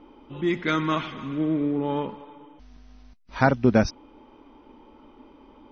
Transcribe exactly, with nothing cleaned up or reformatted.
بك محظورا. هر دو دست